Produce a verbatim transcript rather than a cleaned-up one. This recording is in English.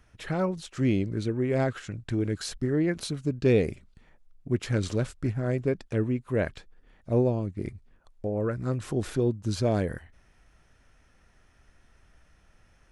A child's dream is a reaction to an experience of the day which has left behind it a regret, a longing, or an unfulfilled desire.